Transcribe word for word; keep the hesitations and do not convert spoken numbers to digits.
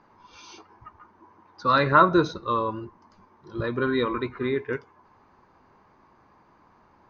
So I have this um, library already created.